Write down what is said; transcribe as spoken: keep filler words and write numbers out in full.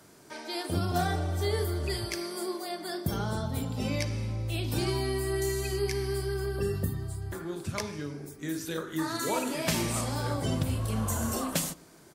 Just what to do when the calling here is you. I will tell you is there is one issue out there.